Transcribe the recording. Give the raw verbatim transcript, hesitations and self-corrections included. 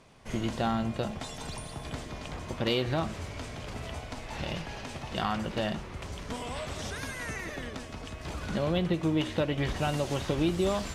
più di tanto. Ho preso. Ok, piano te. Nel momento in cui vi sto registrando questo video